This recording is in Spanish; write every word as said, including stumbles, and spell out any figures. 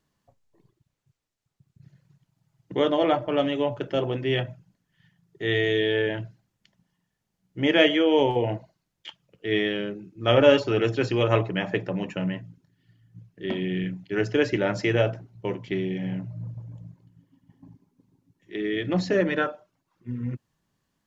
Bueno, hola, hola amigo, ¿qué tal? Buen día. Eh, mira, yo, eh, la verdad, eso del estrés igual es algo que me afecta mucho a mí. Eh, el estrés y la ansiedad, porque, eh, no sé, mira,